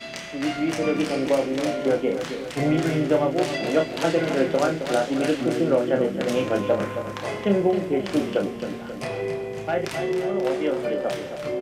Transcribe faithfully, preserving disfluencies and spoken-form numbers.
이 주의세력이 권고하고는 지역에 독립을 인정하고武력 파괴를 결정한 블라디미르 푸틴 러시아 대통령의 결정을 침공 개시로 규정했습니다. 바이든은 어제 연설에서